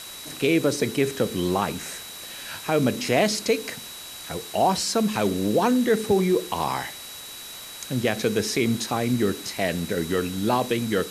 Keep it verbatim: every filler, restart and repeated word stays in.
gave us a gift of life. How majestic, how awesome, how wonderful you are. And yet at the same time, you're tender, you're loving, you're